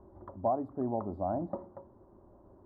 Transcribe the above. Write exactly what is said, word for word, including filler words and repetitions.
The body's pretty well designed.